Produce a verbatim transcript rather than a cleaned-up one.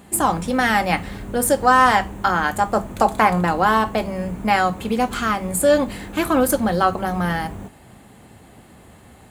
สองที่มาเนี่ยรู้สึกว่าจะตกตกแต่งแบบว่าเป็นแนวพิพิธภัณฑ์ซึ่งให้ความรู้สึกเหมือนเรากำลังมา